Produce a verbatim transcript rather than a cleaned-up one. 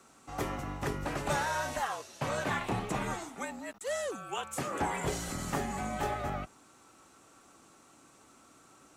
Find out what I can do when you do what you do.